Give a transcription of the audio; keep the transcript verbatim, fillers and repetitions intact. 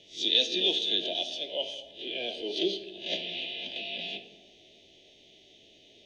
Zuerst die Luftfilter ab. Check off the air filters.